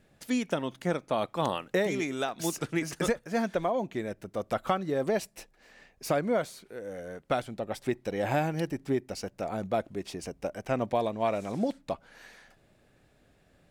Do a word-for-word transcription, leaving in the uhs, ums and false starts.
twiitannut kertaakaan Ei, tilillä. Mutta niin se, sehän tämä onkin, että tota Kanye West sai myös äh, pääsyn takaisin Twitteriin, ja hän heti twiittasi, että I'm back bitches, että, että hän on palannut areenalle, mutta